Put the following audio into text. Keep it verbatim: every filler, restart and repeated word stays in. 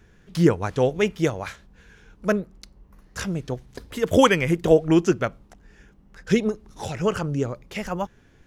เกี่ยวว่ะโจ๊กไม่เกี่ยวว่ะมันทำไมโจ๊กพี่จะพูดยังไงให้โจ๊กรู้สึกแบบเฮ้ยมึงขอโทษคำเดียวแค่คำว่า